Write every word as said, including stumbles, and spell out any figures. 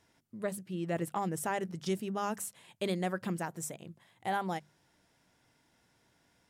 recipe that is on the side of the Jiffy box, and it never comes out the same. And I'm like,